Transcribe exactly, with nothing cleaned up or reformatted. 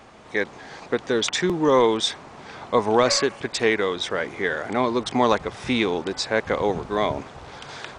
But there's two rows of russet potatoes right here. I know it looks more like a field, it's hecka overgrown.